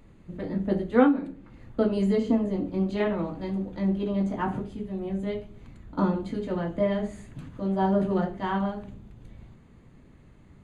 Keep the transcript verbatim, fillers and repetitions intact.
and for the drummer, but musicians in, in general, and, and getting into Afro-Cuban music, um, Chucho Valdés, Gonzalo Rubalcaba,